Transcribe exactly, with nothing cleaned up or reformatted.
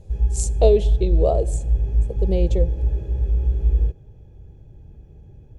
"So she was," said the Major.